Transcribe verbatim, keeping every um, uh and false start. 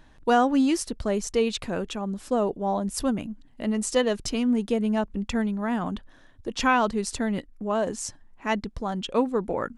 Well, we used to play stagecoach on the float while in swimming, and instead of tamely getting up and turning round, the child whose turn it was had to plunge overboard.